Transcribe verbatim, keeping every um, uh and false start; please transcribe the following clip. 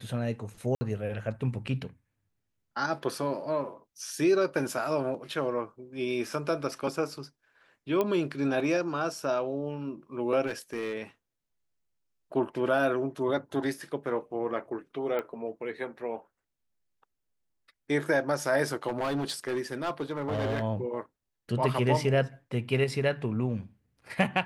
tu zona de confort y relajarte un poquito. Ah, pues oh, oh, sí lo he pensado mucho, bro. Y son tantas cosas. Pues, yo me inclinaría más a un lugar este cultural, un lugar turístico, pero por la cultura, como por ejemplo, irte más a eso, como hay muchos que dicen, no, pues yo me voy de viaje Oh, por, tú por te quieres Japón. ir a, te quieres ir a Tulum.